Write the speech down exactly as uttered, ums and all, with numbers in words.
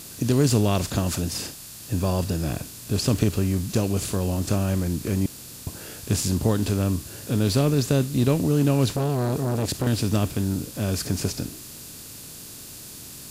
there is a lot of confidence involved in that. There's some people you've dealt with for a long time, and, and you, this is important to them. And there's others that you don't really know as well, or, or the experience has not been as consistent.